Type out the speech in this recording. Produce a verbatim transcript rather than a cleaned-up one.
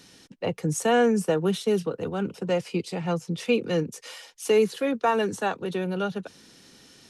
their concerns, their wishes, what they want for their future health and treatment. So through Balance App, we're doing a lot of